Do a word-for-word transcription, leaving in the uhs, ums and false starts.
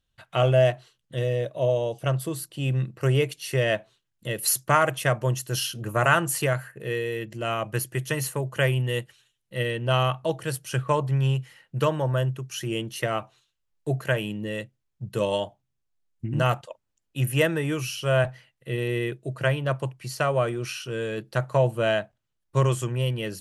ale o francuskim projekcie wsparcia bądź też gwarancjach dla bezpieczeństwa Ukrainy na okres przechodni do momentu przyjęcia Ukrainy do NATO. I wiemy już, że Ukraina podpisała już takowe porozumienie z